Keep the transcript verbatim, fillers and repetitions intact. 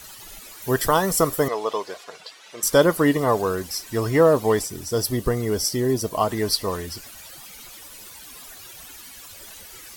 We're trying something a little different. Instead of reading our words, you'll hear our voices as we bring you a series of audio stories.